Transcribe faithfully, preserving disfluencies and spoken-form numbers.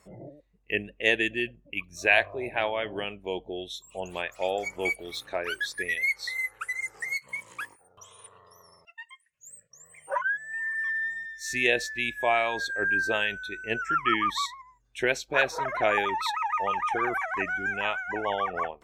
and edited exactly how I run vocals on my All Vocals Coyote stands. C S D files are designed to introduce trespassing coyotes on turf they do not belong on.